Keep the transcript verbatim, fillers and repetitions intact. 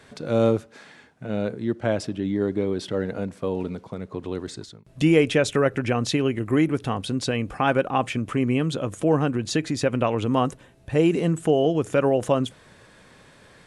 of uh, your passage a year ago is starting to unfold in the clinical delivery system. D H S Director John Seelig agreed with Thompson, saying private option premiums of four hundred sixty-seven dollars a month paid in full with federal funds